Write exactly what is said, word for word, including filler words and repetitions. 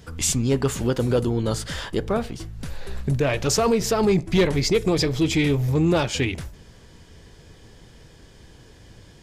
снегов в этом году у нас. Я прав ведь? Да, это самый-самый первый снег, но, во всяком случае, в нашей